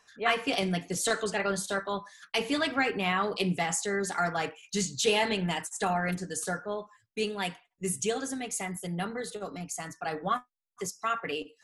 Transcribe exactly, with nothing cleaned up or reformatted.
Yeah. I feel, and like the circle's got to go in the circle. I feel like right now investors are like just jamming that star into the circle, being like, this deal doesn't make sense. The numbers don't make sense, but I want this property.